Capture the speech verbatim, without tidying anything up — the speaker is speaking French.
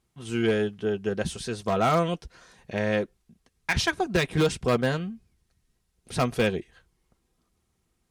du, euh, de, de la saucisse volante. Euh, à chaque fois que Dracula se promène, ça me fait rire.